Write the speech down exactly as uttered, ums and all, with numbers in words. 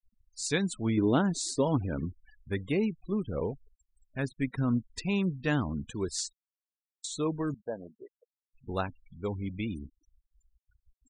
Since we last saw him, the gay Pluto has become tamed down to a sober Benedict, black though he be.